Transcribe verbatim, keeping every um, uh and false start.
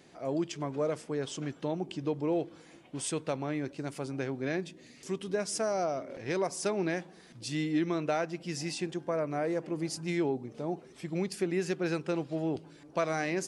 A última agora foi a Sumitomo, que dobrou o seu tamanho aqui na Fazenda Rio Grande, fruto dessa relação, né, de irmandade que existe entre o Paraná e a província de Hyogo. Então, fico muito feliz representando o povo paranaense.